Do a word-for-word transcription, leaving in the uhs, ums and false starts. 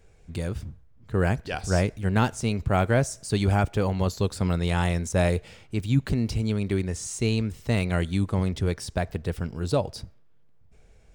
give, correct? Yes. Right? You're not seeing progress, so you have to almost look someone in the eye and say, if you continuing doing the same thing, are you going to expect a different result?